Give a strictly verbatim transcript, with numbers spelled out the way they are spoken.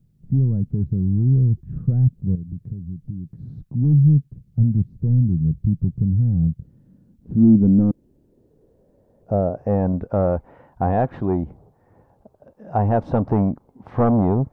feel like there's a real trap there because of the exquisite understanding that people can have through the non. Uh, and uh, I actually, I have something from you